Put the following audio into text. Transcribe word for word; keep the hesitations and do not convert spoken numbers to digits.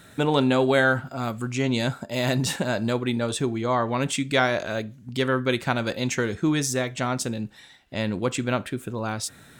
middle of nowhere, uh, Virginia, and uh, nobody knows who we are. Why don't you guys uh, give everybody kind of an intro to who is Zach Johnson and, and what you've been up to for the last